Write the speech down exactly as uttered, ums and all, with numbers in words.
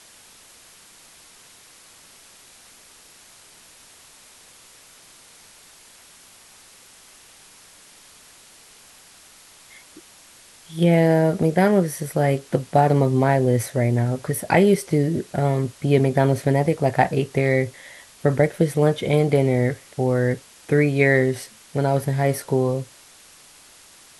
Yeah, McDonald's is like the bottom of my list right now because I used to um be a McDonald's fanatic. Like I ate there for breakfast, lunch, and dinner for three years when I was in high school.